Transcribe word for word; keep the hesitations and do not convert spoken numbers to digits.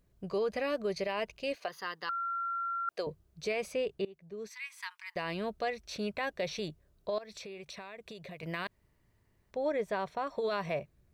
गोधरा गुजरात के फसादा तो जैसे एक दूसरे संप्रदायों पर छींटाकशी और छेड़छाड़ की घटना पोर इजाफा हुआ है।